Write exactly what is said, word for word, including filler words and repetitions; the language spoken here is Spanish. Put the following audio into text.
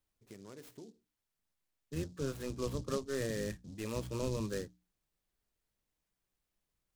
que no eres tú. Sí, pues incluso creo que vimos uno donde